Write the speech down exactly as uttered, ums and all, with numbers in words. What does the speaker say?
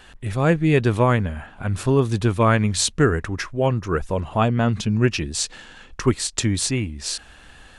If I be a diviner, and full of the divining spirit which wandereth on high mountain ridges, twixt two seas,